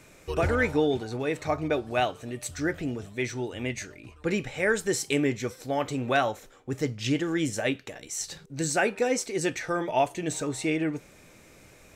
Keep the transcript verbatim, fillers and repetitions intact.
Buttery Gold is a way of talking about wealth, and it's dripping with visual imagery. But he pairs this image of flaunting wealth with a jittery zeitgeist. The zeitgeist is a term often associated with